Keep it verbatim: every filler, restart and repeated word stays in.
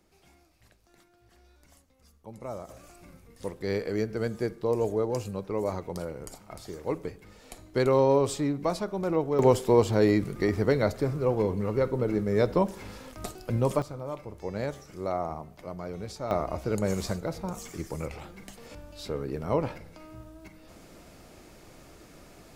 Comprada, porque evidentemente todos los huevos no te los vas a comer así de golpe. Pero si vas a comer los huevos todos ahí, que dices, venga, estoy haciendo los huevos, me los voy a comer de inmediato, no pasa nada por poner la, la mayonesa, hacer mayonesa en casa y ponerla. Se rellena ahora.